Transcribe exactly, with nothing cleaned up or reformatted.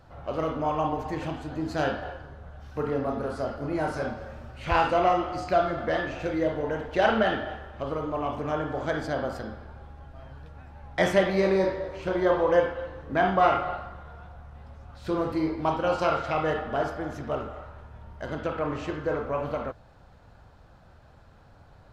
হযরত মাওলানা মুফতি শামসুদ্দিন সাহেব পটিয়া মাদ্রাসার উনি আছেন, শাহজালাল ইসলামী ব্যাংক শরিয়া বোর্ডের চেয়ারম্যান হযরত মাওলানা আব্দুল হালিম বুখারী সাহেব আছেন, এসআইবিএল এর শরিয়া বোর্ডের মেম্বার সুনতি মাদ্রাসার সাবেক ভাইস প্রিন্সিপাল, এখন চট্টগ্রাম বিশ্ববিদ্যালয়ের প্রফেসর